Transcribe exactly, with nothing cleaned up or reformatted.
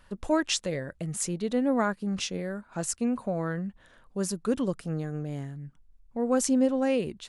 The porch there, and seated in a rocking chair, husking corn, was a good-looking young man. Or was he middle-aged?